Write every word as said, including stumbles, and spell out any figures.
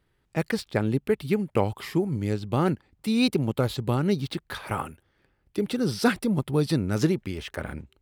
X چینلہ پیٹھ یم talk show میزبان تیتۍ متعصبانہ یہ چھ کھران۔ تم چھنہٕ زانٛہہ تہ متوازن نظر پیش کران۔